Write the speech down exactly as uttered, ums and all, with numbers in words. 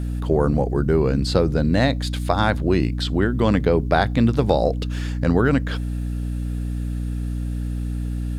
core and what we're doing. So the next five weeks, we're going to go back into the vault and we're going to